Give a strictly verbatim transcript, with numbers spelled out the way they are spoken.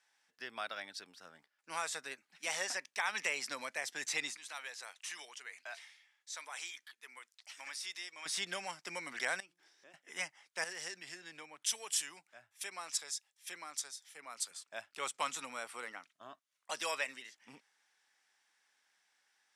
Det er mig, der ringer til dem stadigvæk. Nu har jeg så den. Jeg havde så et gammeldags nummer, der spillede tennis. Nu snakker vi altså tyve år tilbage. Ja. Som var helt... Det må, må man sige det? Må man sige et nummer? Det må man vel gerne, ikke? Ja. Ja, der hed, hed, hed med nummer toogtyve, ja. femoghalvtreds, femoghalvtreds, femoghalvtreds. Ja. Det var sponsornummer, jeg havde fået dengang. Uh-huh. Og det var vanvittigt. Mm.